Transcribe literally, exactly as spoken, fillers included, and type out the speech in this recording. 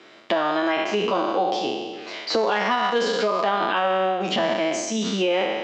down and I click on OK. So I have this drop down arrow which I can see here.